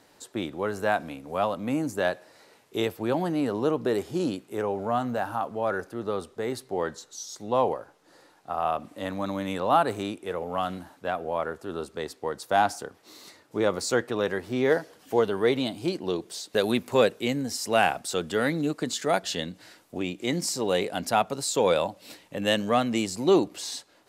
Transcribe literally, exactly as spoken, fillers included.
speed. What does that mean? Well, it means that if we only need a little bit of heat, it'll run the hot water through those baseboards slower. Um, and when we need a lot of heat, it'll run that water through those baseboards faster. We have a circulator here for the radiant heat loops that we put in the slab. So during new construction, we insulate on top of the soil and then run these loops